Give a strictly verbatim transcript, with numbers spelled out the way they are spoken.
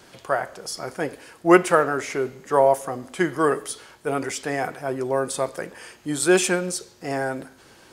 practice. I think woodturners should draw from two groups that understand how you learn something. Musicians and